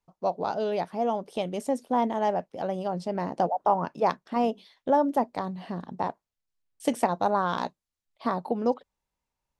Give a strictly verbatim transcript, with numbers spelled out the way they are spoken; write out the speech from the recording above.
บอกว่า เออ อยากให้ลองเขียน Business Plan อะไรแบบ อะไรงี้ก่อน ใช่ไหม แต่ว่าตองอะอยากให้เริ่มจากการหาแบบ ศึกษาตลาด หากลุ่มลูก